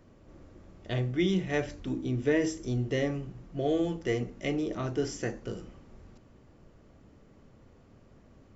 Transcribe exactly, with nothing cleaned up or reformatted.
and we have to invest in them more than any other sector